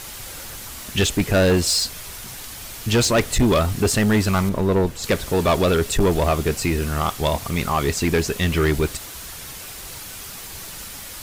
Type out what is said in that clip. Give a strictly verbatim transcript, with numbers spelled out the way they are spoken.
just because, just like Tua, the same reason I'm a little skeptical about whether Tua will have a good season or not. Well, I mean, obviously there's the injury with